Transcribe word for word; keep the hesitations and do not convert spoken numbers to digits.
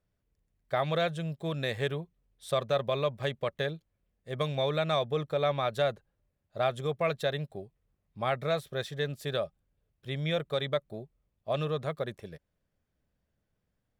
କାମରାଜ୍‌ଙ୍କୁ ନେହେରୁ, ସର୍ଦ୍ଦାର ବଲ୍ଲଭଭାଇ ପଟେଲ୍ ଏବଂ ମୌଲାନା ଅବୁଲ୍ କଲାମ୍ ଆଜାଦ୍ ରାଜଗୋପାଳଚାରୀଙ୍କୁ ମାଡ୍ରାସ ପ୍ରେସିଡେନ୍ସିର ପ୍ରିମିୟର କରିବାକୁ ଅନୁରୋଧ କରିଥିଲେ ।